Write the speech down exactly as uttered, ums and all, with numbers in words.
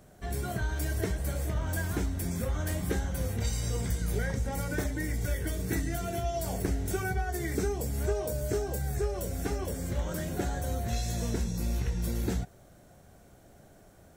Questa non è mista, è Consigliano! Sulle mani, su, su, su, su, su!